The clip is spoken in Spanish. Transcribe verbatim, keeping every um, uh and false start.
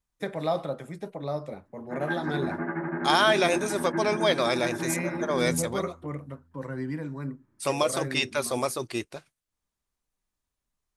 Fuiste por la otra, te fuiste por la otra, por borrar la mala. Ah, y la gente se fue por el bueno. Ay, la gente es Sí, se controversia. fue Bueno, por, por, por revivir el bueno, son por borrar el masoquistas, son malo. masoquistas.